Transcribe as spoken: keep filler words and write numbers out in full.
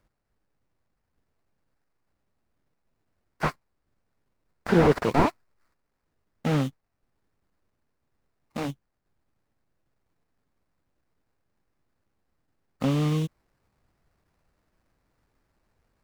あ、クローゼットがうん、うん、うーん。